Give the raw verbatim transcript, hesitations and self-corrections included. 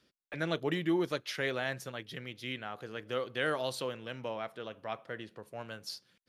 And then like, what do you do with like Trey Lance and like Jimmy G now? Because like they're they're also in limbo after like Brock Purdy's performance.